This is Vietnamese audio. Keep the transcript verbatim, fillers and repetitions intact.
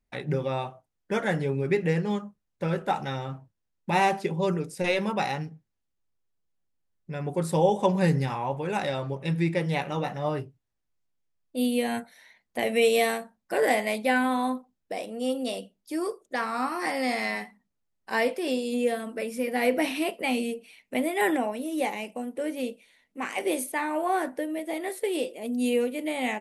được ờ, rất là nhiều người biết đến luôn, tới tận uh, ba triệu hơn lượt xem á bạn, là một con số không hề nhỏ với lại ờ, một em vê ca nhạc đâu bạn ơi. Thì ờ, tại vì ờ, có thể là do bạn nghe nhạc trước đó hay là ấy thì ờ, bạn sẽ thấy bài hát này bạn thấy nó nổi như vậy, còn tôi thì mãi về sau á tôi mới thấy nó xuất hiện ở nhiều cho nên là